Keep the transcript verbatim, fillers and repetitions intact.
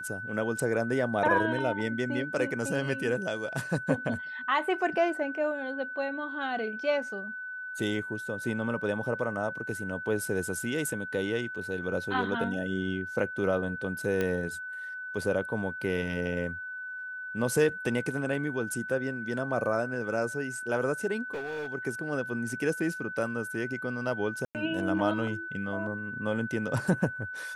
bolsa, una bolsa grande y amarrármela bien, Ay, bien, bien sí, para sí, que no se me metiera sí. el agua. Ah, sí, porque dicen que uno no se puede mojar el yeso. Sí, justo, sí, no me lo podía mojar para nada porque si no, pues se deshacía y se me caía y pues el brazo yo lo tenía Ajá. ahí fracturado, entonces, pues era como que, no sé, tenía que tener ahí mi bolsita bien, bien amarrada en el brazo y s- la verdad sí era incómodo porque es como de, pues ni siquiera estoy disfrutando, estoy aquí con una bolsa en, en Sí, la mano no. y, y no, no, no lo entiendo.